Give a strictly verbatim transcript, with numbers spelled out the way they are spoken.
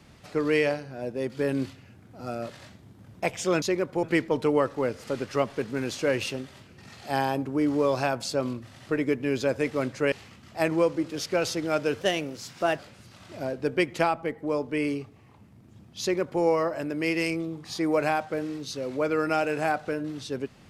Korea, uh, they've been uh, excellent Singapore people to work with for the Trump administration. And we will have some pretty good news, I think, on trade. And we'll be discussing other things. But uh, the big topic will be Singapore and the meeting, see what happens, uh, whether or not it happens. If it